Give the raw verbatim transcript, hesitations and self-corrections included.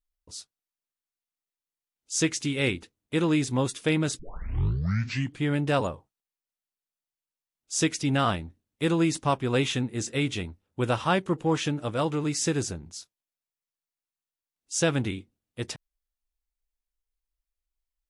sixty-eight. Italy's most famous Luigi Pirandello. sixty-nine. Italy's population is aging, with a high proportion of elderly citizens. seventy.